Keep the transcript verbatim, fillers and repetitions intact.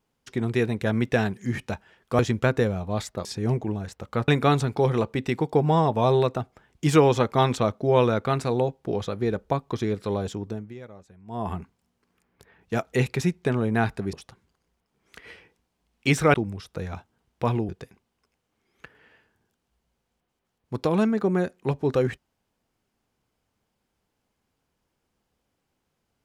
tuskin on tietenkään mitään yhtä täysin pätevää vastausta jonkunlaista. Katalin kansan kohdalla piti koko maa vallata, iso osa kansaa kuolla ja kansan loppuosa viedä pakkosiirtolaisuuteen vieraaseen maahan. Ja ehkä sitten oli nähtävissä Israelumusta ja paluuteen. Mutta olemmeko me lopulta yhtä?